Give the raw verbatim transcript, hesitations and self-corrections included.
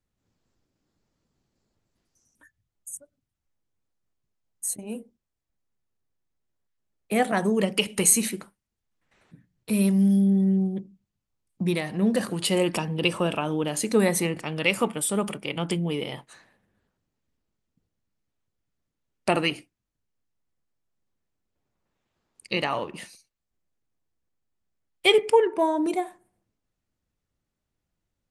Sí. Herradura, qué específico. Em, Mira, nunca escuché del cangrejo de herradura, así que voy a decir el cangrejo, pero solo porque no tengo idea. Perdí, era obvio. El pulpo, mira.